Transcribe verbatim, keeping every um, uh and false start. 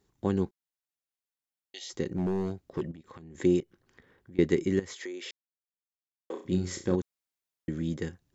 on occasions that more could be conveyed via the illustration of being spelled to the reader.